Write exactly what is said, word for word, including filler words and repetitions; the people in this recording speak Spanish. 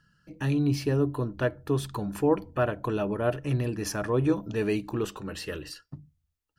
Ha iniciado contactos con Ford para colaborar en el desarrollo de vehículos comerciales.